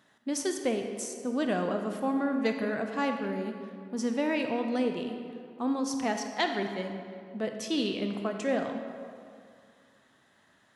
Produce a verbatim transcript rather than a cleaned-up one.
Missus Bates, the widow of a former vicar of Highbury, was a very old lady, almost past everything but tea and quadrille.